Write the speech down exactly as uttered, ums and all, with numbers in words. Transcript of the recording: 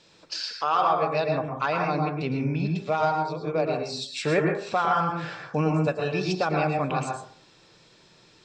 Aber wir werden noch einmal mit dem Mietwagen so über den Strip fahren und uns das Licht da mehr von lassen.